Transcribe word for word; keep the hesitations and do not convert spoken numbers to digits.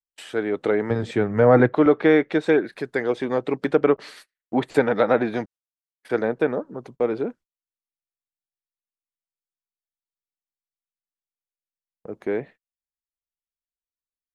Sería otra dimensión. Me vale culo que, que, se, que tenga así una trupita, pero uy, tener la nariz de un excelente, ¿no? ¿No te parece? Ok.